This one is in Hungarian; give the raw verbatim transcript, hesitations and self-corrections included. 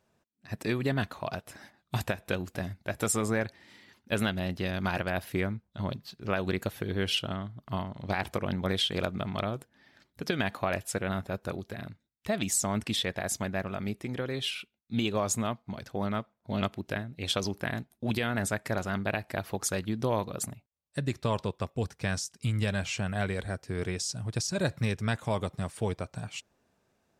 Hát ő ugye meghalt a tette után. Tehát ez azért, ez nem egy Marvel film, hogy leugrik a főhős a, a vártoronyból és életben marad. Tehát ő meghal egyszerűen a tette után. Te viszont kisétálsz majd erről a meetingről, és még aznap, majd holnap, holnap után és azután ugyan ezekkel az emberekkel fogsz együtt dolgozni. Eddig tartott a podcast ingyenesen elérhető része. Hogyha szeretnéd meghallgatni a folytatást,